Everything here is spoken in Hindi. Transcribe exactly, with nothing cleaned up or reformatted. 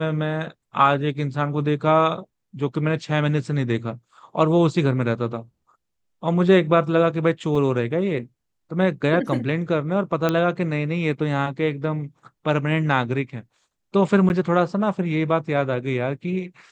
में मैं आज एक इंसान को देखा जो कि मैंने छह महीने से नहीं देखा, और वो उसी घर में रहता था। और मुझे एक बार लगा कि भाई चोर हो रहेगा ये, तो मैं गया कंप्लेंट करने, और पता लगा कि नहीं नहीं, ये तो यहाँ के एकदम परमानेंट नागरिक है। तो फिर मुझे थोड़ा सा ना फिर ये बात याद आ गई यार कि